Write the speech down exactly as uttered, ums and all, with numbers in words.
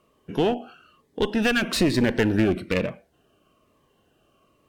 ότι δεν αξίζει να επενδύω εκεί πέρα.